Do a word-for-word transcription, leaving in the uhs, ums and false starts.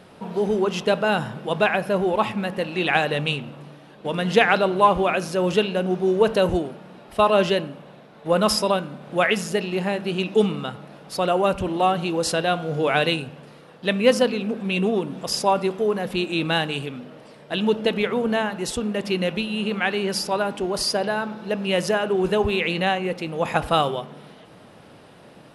ربه واجتباه وبعثه رحمة للعالمين، ومن جعل الله عز وجل نبوته فرجا ونصرا وعزا لهذه الأمة صلوات الله وسلامه عليه. لم يزل المؤمنون الصادقون في إيمانهم المتبعون لسنة نبيهم عليه الصلاة والسلام لم يزالوا ذوي عناية وحفاوة.